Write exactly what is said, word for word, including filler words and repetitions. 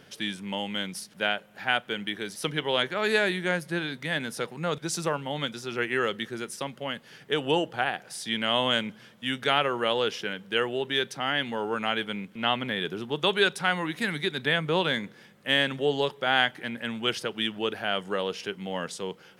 These moments that happen because some people are like, oh yeah, you guys did it again. It's like, well, no, this is our moment. This is our era, because at some point it will pass, you know, and you got to relish in it. There will be a time where we're not even nominated. There's, well, there'll be a time where we can't even get in the damn building, and we'll look back and, and wish that we would have relished it more. So